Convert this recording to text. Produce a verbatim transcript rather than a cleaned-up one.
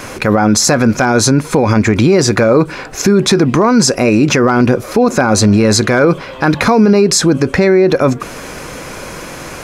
around seven thousand four hundred years ago, through to the Bronze Age around four thousand years ago, and culminates with the period of